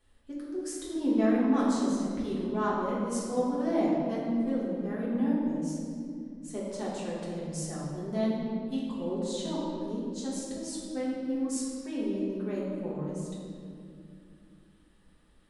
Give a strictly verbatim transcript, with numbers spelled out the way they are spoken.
It looks to me very much as if Peter Rabbit is over there and feeling very nervous," said Chatterer to himself, and then he called sharply, just as when he was free in the Great Forest.